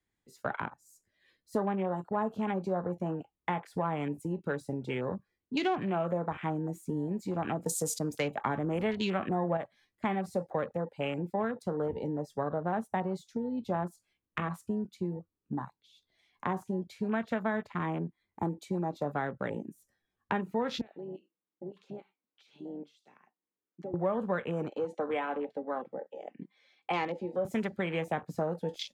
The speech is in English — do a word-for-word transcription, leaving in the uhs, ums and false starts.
for us. So when you're like, why can't I do everything X, Y, and Z person do? You don't know they're behind the scenes. You don't know the systems they've automated. You don't know what kind of support they're paying for to live in this world of us. That is truly just asking too much, asking too much of our time and too much of our brains. Unfortunately, we can't change that. The world we're in is the reality of the world we're in. And if you've listened to previous episodes, which